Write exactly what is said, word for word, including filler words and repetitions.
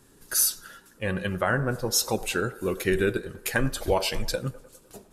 an environmental sculpture located in Kent, Washington.